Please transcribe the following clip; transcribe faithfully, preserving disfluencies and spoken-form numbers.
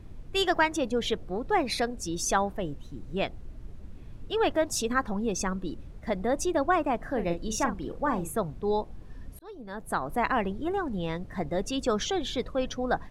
第一个关键就是不断升级消费体验，因为跟其他同业相比，肯德基的外带客人一向比外送多，所以呢，早在二零一六年，肯德基就顺势推出了